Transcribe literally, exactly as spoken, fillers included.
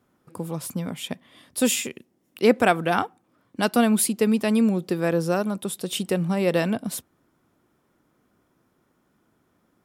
jako vlastně vaše. Což je pravda, na to nemusíte mít ani multiverza, na to stačí tenhle jeden.